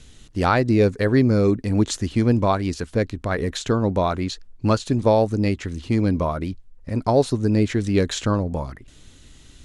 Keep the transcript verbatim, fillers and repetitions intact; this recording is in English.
The idea of every mode in which the human body is affected by external bodies must involve the nature of the human body and also the nature of the external body.